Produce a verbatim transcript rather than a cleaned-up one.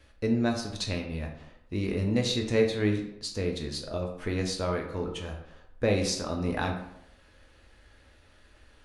In Mesopotamia, the initiatory stages of prehistoric culture based on the ag